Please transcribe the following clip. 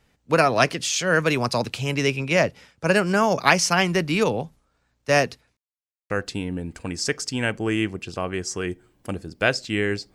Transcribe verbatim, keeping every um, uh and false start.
Would I like it? Sure, everybody wants all the candy they can get. But I don't know. I signed the deal that... Our team in twenty sixteen, I believe, which is obviously one of his best years.